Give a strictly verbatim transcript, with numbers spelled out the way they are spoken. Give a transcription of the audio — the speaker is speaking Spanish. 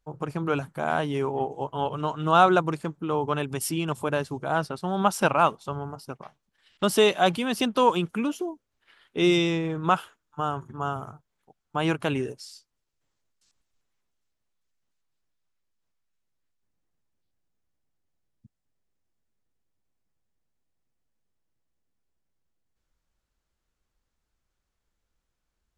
o, por ejemplo, en las calles, o, o- o no, no habla, por ejemplo, con el vecino fuera de su casa. Somos más cerrados, somos más cerrados. Entonces, aquí me siento incluso eh, más, más, más, mayor calidez.